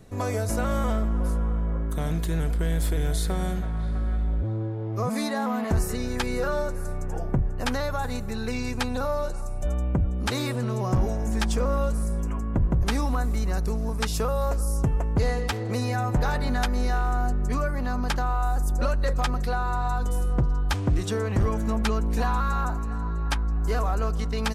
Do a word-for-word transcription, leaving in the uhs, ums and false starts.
For your sons, continue praying for your sons. Go vida when you're serious. Them never did believe in us. They even know who we chose. Them human being are too vicious. Yeah, me have God in my heart, pure in my thoughts, blood up on my clogs. The journey rough, no blood clot. Yeah, I lucky thing.